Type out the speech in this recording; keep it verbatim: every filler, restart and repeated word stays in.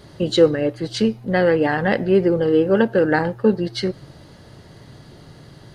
I geometrici, Narayana diede una regola per l'arco di circonferenza.